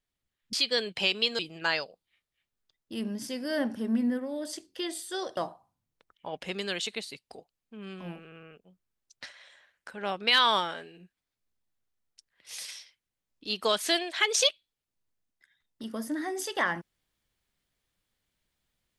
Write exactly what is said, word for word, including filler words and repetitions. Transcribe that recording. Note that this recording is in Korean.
음식은 배민으로 있나요? 이 음식은 배민으로 시킬 수 있어. 어, 배민으로 시킬 수 있고. 어, 음, 그러면 이것은 한식? 이것은 한식이 아니야.